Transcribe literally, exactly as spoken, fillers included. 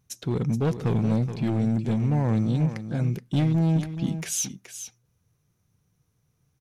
to a bottleneck during the morning and evening peaks.